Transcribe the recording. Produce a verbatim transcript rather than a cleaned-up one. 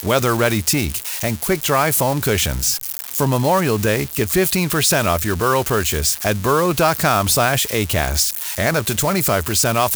weather-ready teak, and quick-dry foam cushions. For Memorial Day, get fifteen percent off your Burrow purchase at burrow dot com slash A cast and up to twenty-five percent off